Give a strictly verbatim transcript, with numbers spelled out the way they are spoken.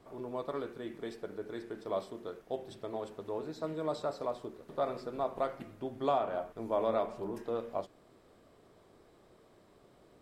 În următoarele trei creșteri de treisprezece la sută, optsprezece, nouăsprezece, douăzeci, să ajungem la șase la sută. Ar însemna practic dublarea în valoarea absolută a